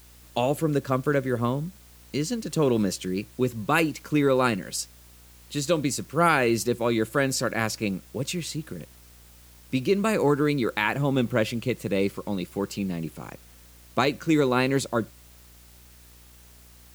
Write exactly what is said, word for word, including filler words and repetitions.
all from the comfort of your home, isn't a total mystery with Byte clear aligners. Just don't be surprised if all your friends start asking, what's your secret? Begin by ordering your at-home impression kit today for only fourteen ninety-five. Byte clear aligners are